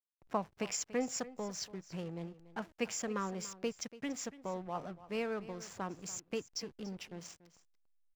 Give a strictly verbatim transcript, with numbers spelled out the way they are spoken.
For fixed principal's repayment, a fixed amount is paid to principal while a variable sum is paid to interest.